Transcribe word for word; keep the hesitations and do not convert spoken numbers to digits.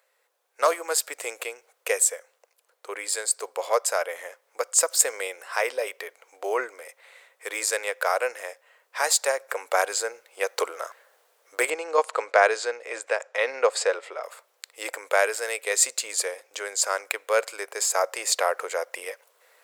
Now you must be thinking कैसे? तो reasons तो बहुत सारे हैं, बट सबसे मेन हाईलाइटेड बोल्ड में रीजन या कारण है हैशटैग कंपैरिजन या तुलना। Beginning of comparison is the end of self love. ये कंपैरिजन एक ऐसी चीज़ है जो इंसान के बर्थ लेते साथ ही स्टार्ट हो जाती है।